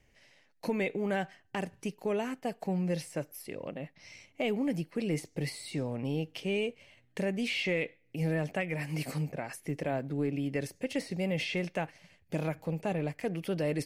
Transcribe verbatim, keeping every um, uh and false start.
come una articolata conversazione. È una di quelle espressioni che tradisce in realtà grandi contrasti tra due leader, specie se viene scelta per raccontare l'accaduto da